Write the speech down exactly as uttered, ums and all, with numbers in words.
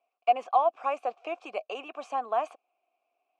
And it's all priced at fifty to eighty percent less